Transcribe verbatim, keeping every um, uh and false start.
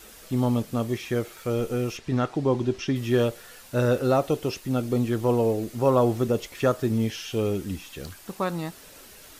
i moment na wysiew szpinaku, bo gdy przyjdzie lato, to szpinak będzie wolał, wolał wydać kwiaty niż liście. Dokładnie.